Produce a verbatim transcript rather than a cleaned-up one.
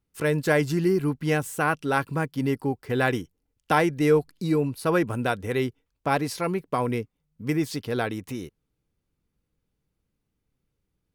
फ्रेन्चाइजीले रुपियाँ सात लाखमा किनेको खेलाडी ताइदेओक इओम सबैभन्दा धेरै पारिश्रमिक पाउने विदेशी खेलाडी थिए।